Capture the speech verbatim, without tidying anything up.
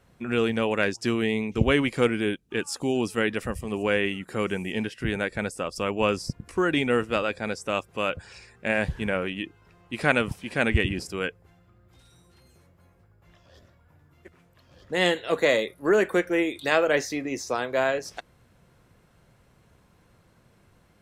really know what I was doing. The way we coded it at school was very different from the way you code in the industry and that kind of stuff. So I was pretty nervous about that kind of stuff, but eh, you know, you you kind of you kind of get used to it. Man, okay, really quickly, now that I see these slime guys,